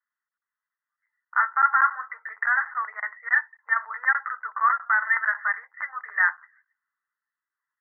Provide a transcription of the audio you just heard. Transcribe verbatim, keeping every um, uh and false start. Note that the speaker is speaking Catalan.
El pa va multiplicar les audiències i abolir el protocol per rebre ferits i mutilats.